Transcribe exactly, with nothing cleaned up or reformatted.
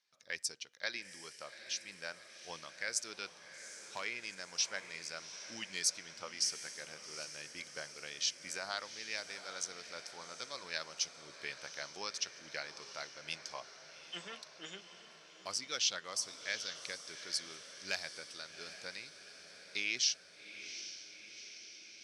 Egyszer csak elindultak, és minden onnan kezdődött. Ha én innen most megnézem, úgy néz ki, mintha visszatekerhető lenne egy Big Bangre, és tizenhárom milliárd évvel ezelőtt lett volna, de valójában csak múlt pénteken volt, csak úgy állították be, mintha. Uh-huh, uh-huh. Az igazság az, hogy ezen kettő közül lehetetlen dönteni, és